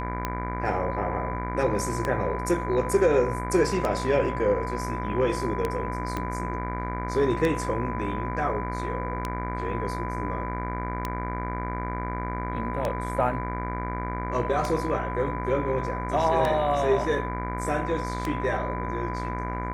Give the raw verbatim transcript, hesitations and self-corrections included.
好好好，那我们试试看好了。这我这个这个戏法需要一个就是一位数的种子数字，所以你可以从零到九选一个数字吗？零到三。哦，不要说出来，不用不用跟我讲。哦。所以现在三就去掉，我们就是去掉。